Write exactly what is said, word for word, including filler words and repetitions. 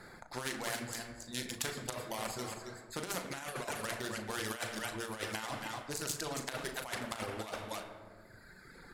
great wins. You, you took some tough losses. So it doesn't matter about records and where you're at in your career right now. This is still an epic fight no matter what. what.